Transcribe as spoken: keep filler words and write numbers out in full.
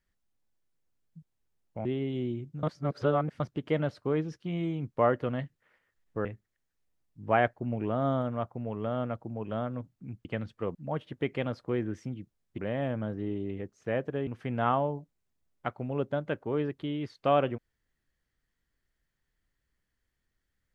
E não, não são as pequenas coisas que importam, né? Porque vai acumulando, acumulando, acumulando em pequenos problemas, um monte de pequenas coisas assim, de problemas e etcétera. E no final acumula tanta coisa que estoura de